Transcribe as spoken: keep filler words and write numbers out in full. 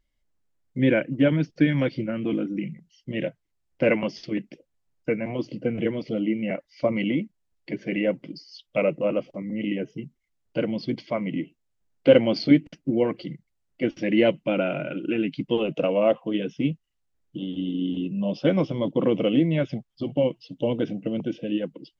Mira, ya me estoy imaginando las líneas. Mira, ThermoSuite. Tenemos, tendríamos la línea Family, que sería pues para toda la familia, ¿sí? ThermoSuite Family. ThermoSuite Working, que sería para el equipo de trabajo y así. Y no sé, no se me ocurre otra línea. Sim- Supo- supongo que simplemente sería pues